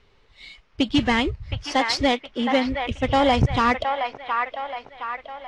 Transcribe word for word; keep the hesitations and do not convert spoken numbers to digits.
piggy bank, such that even if at all I start